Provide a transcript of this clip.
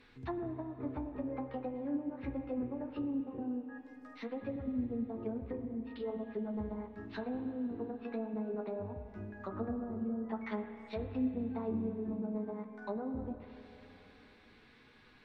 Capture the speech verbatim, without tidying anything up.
あの枝を伝えてるだけで言うのは全て幻なんだろう。全ての人間が共通認識を持つのなら、それはもう幻ではないのでは？心のありようとか、精神全体によるものなら、おのおの別。